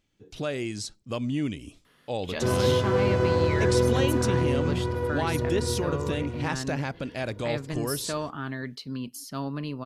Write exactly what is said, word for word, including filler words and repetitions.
plays the Muni all the Just time. Shy of a year Explain to him why this sort of thing has to happen at a golf I have been course. So honored to meet so many